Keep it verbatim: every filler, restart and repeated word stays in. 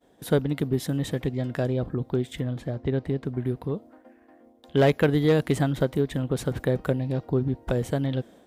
Soybean के बीजों की सटीक जानकारी आप लोग को इस चैनल से आती रहती है, तो वीडियो को लाइक कर दीजिएगा। किसान साथियों, चैनल को सब्सक्राइब करने का कोई भी पैसा नहीं लगता।